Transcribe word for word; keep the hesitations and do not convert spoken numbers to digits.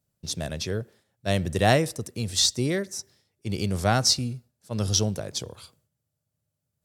manager bij een bedrijf dat investeert in de innovatie van de gezondheidszorg.